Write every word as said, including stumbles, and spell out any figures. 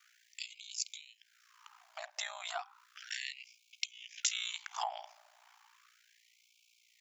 and it's good. Matthew Yap and Tung Chee Hong.